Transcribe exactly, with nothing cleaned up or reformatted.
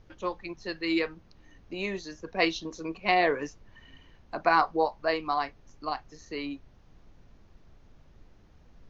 talking to the um, the users, the patients and carers, about what they might like to see